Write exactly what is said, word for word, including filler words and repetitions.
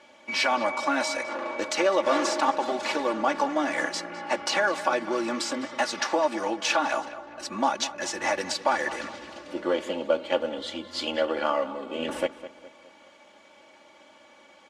Genre classic, the tale of unstoppable killer Michael Myers had terrified Williamson as a twelve-year-old child, as much as it had inspired him. The great thing about Kevin is he'd seen every horror movie. In fact,